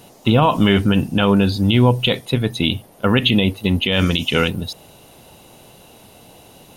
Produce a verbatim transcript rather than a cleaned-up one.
The art movement known as New Objectivity originated in Germany during this time.